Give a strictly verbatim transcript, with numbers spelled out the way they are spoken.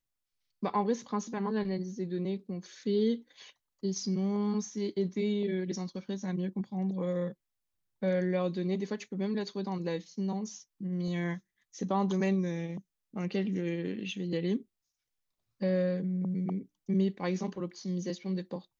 Bah, en vrai, c'est principalement de l'analyse des données qu'on fait et sinon, c'est aider, heu, les entreprises à mieux comprendre, heu heu, leurs données. Des fois, tu peux même les trouver dans de la finance, mais heu, c'est pas un domaine, heu, dans lequel, heu, je vais y aller. Hem, mais par exemple, pour l'optimisation des ports